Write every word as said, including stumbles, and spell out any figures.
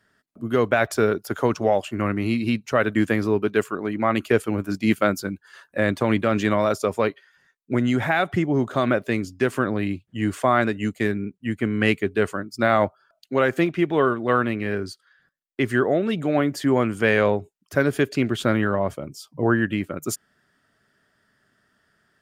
we go back to to Coach Walsh. You know what I mean? He he tried to do things a little bit differently. Monty Kiffin with his defense and and Tony Dungy and all that stuff. Like when you have people who come at things differently, you find that you can you can make a difference. Now, what I think people are learning is if you're only going to unveil ten to fifteen percent of your offense or your defense,